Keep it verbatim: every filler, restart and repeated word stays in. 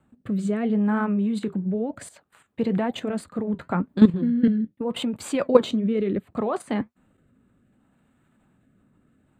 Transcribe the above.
взяли на Music Box в передачу «Раскрутка». Mm-hmm. В общем, все очень верили в кроссы.